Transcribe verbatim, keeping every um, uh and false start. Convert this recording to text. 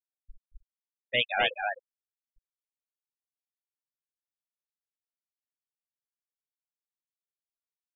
Venga, venga, vale.